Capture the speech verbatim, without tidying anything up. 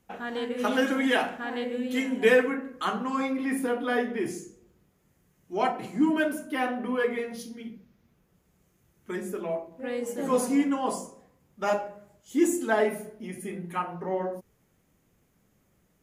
Hallelujah. Hallelujah. Hallelujah. King David unknowingly said like this, what humans can do against me. Praise the Lord. Praise because the Lord. He knows that his life is in control